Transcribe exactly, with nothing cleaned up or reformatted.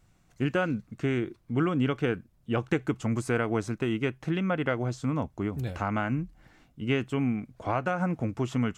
일단 그 물론 이렇게 역대급 종부세라고 했을 때 이게 틀린 말이라고 할 수는 없고요. 네. 다만 이게 좀 과다한 공포심을